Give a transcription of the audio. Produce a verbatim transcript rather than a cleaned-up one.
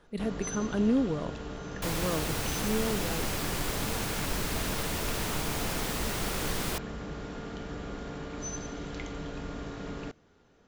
It had become a new world, a world of pure white.